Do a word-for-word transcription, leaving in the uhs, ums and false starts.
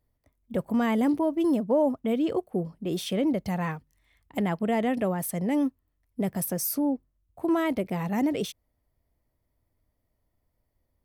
da kuma lambobin yabo ɗari uku da ishirin da tara. Ana gudanar da wasannin nakasassu kuma daga ranar